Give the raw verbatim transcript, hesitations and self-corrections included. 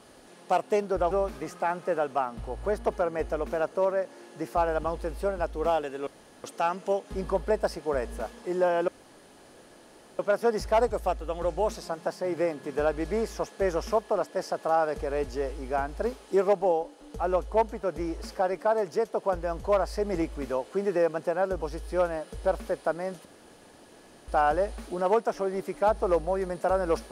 partendo da un distante dal banco. Questo permette all'operatore di fare la manutenzione naturale dello stampo in completa sicurezza. L'operazione di scarico è fatta da un robot sessantasei venti della B B sospeso sotto la stessa trave che regge i gantri. Il robot ha il compito di scaricare il getto quando è ancora semiliquido, quindi deve mantenerlo in posizione perfettamente tale. Una volta solidificato lo movimenterà nello spazio.